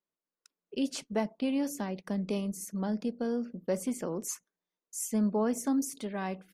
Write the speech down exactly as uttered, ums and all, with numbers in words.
Each bacteriocyte contains multiple vesicles, symboisms derived